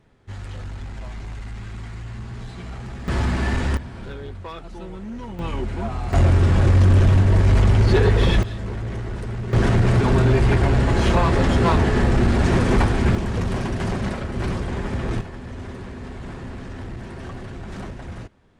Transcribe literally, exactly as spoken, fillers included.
J'avais pas son nom là ou pas. Zes. Jongen, lig ik aan het slaan en slaan.